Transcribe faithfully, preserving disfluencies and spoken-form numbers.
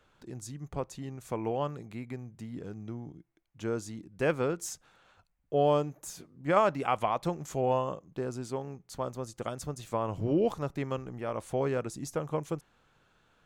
in sieben Partien verloren gegen die New Jersey Devils. Und ja, die Erwartungen vor der Saison zweiundzwanzig dreiundzwanzig waren hoch, nachdem man im Jahr davor ja das Eastern Conference